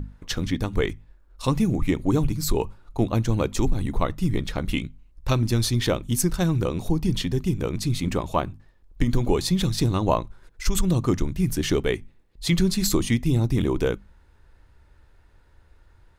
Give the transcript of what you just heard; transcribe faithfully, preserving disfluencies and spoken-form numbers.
城市单位，航天五院五幺零所共安装了九百余块电源产品，他们将新上一次太阳能或电池的电能进行转换，并通过新上线缆网输送到各种电子设备，形成其所需电压电流的